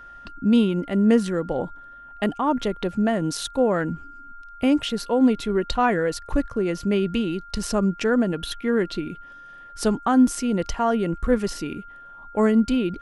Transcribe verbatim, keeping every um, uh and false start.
mean and miserable, an object of men's scorn, anxious only to retire as quickly as may be to some German obscurity, some unseen Italian privacy, or indeed